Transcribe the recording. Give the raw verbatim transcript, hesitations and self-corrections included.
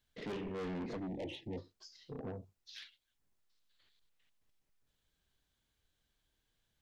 من قبل الألفينات.